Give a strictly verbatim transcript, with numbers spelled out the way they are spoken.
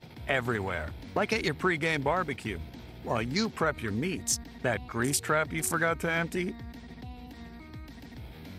everywhere, like at your pregame barbecue. While you prep your meats, that grease trap you forgot to empty